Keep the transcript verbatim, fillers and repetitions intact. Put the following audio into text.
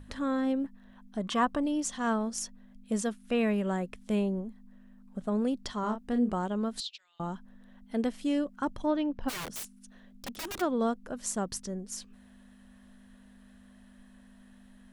time, a Japanese house is a fairy-like thing, with only top and bottom of straw and a few upholding posts to give it a look of substance.